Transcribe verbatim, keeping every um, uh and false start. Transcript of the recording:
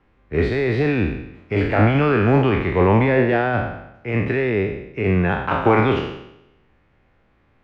Ese es el, el camino del mundo, y que Colombia ya entre en acuerdos